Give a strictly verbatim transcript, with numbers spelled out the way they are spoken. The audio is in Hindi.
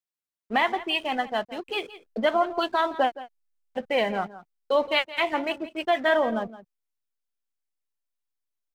मैं बस ये कहना चाहती हूँ कि जब हम कोई काम करते हैं ना, तो क्या है, हमें किसी का डर होना चाहिए।